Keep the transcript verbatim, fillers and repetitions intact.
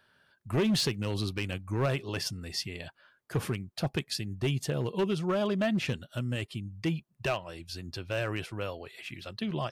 Green Signals has been a great listen this year, covering topics in detail that others rarely mention and making deep dives into various railway issues. I do like